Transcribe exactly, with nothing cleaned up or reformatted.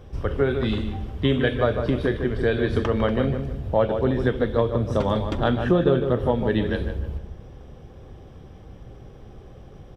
particularly the team led by the Chief Secretary Mister L V Subramaniam or the Police Lieutenant Gautam Sawang. I'm sure they will perform very well.